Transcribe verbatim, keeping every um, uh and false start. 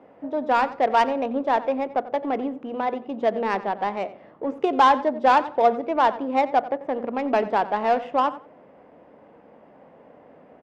जो जांच करवाने नहीं जाते हैं तब तक मरीज बीमारी की जद में आ जाता है। उसके बाद जब जांच पॉजिटिव आती है तब तक संक्रमण बढ़ जाता है और श्वास